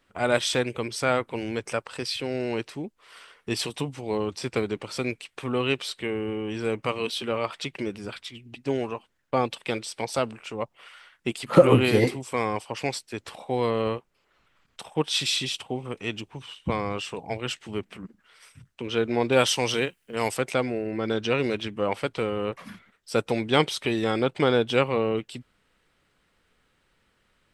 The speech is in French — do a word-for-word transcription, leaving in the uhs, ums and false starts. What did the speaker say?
à la chaîne comme ça, qu'on nous mette la pression et tout. Et surtout pour, euh, tu sais, t'avais des personnes qui pleuraient parce que ils avaient pas reçu leur article, mais des articles bidons, genre pas un truc indispensable, tu vois, et qui pleuraient et tout. Ok. Enfin, franchement, c'était trop, euh, trop de chichi, je trouve. Et du coup, enfin, je- en vrai, je pouvais plus. Donc j'avais demandé à changer. Et en fait, là, mon manager, il m'a dit, bah en fait, euh, ça tombe bien parce qu'il y a un autre manager euh, qui